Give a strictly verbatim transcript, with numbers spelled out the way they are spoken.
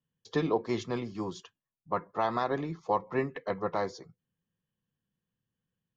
Still occasionally used, but primarily for print advertising.